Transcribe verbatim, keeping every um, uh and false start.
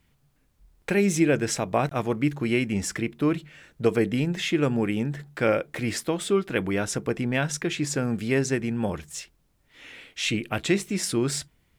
Trei zile de sabat a vorbit cu ei din Scripturi, dovedind și lămurind că Hristosul trebuia să pătimească și să învieze din morți. Și acest Iisus